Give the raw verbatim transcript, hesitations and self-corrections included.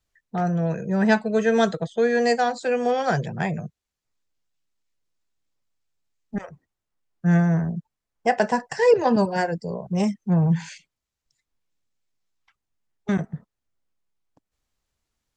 あの、よんひゃくごじゅうまんとかそういう値段するものなんじゃないの？うん。うん。やっぱ高いものがあるとね。うん。うん。